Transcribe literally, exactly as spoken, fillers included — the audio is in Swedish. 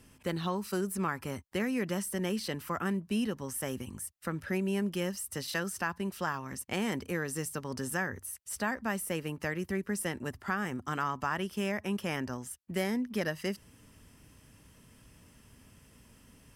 then Whole Foods Market. They're your destination for unbeatable savings. From premium gifts to show-stopping flowers and irresistible desserts. Start by saving thirty-three percent with Prime on all body care and candles. Then get a fifty